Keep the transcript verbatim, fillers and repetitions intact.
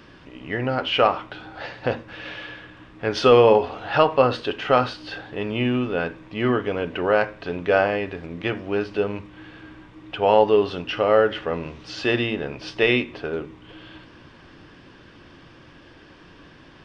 you're not shocked. And so help us to trust in you that you are going to direct and guide and give wisdom to all those in charge, from city and state to